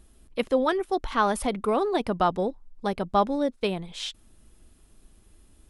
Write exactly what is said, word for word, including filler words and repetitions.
If the wonderful palace had grown like a bubble, like a bubble it vanished.